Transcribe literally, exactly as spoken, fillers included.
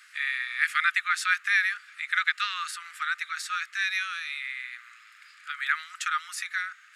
Eh, es fanático de Soda Stereo y creo que todos somos fanáticos de Soda Stereo y admiramos mucho la música.